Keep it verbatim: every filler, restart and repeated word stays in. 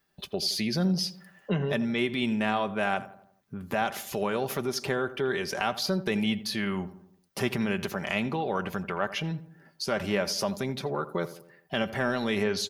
multiple seasons. Mm-hmm. And maybe now that that foil for this character is absent, they need to take him in a different angle or a different direction so that he has something to work with. And apparently his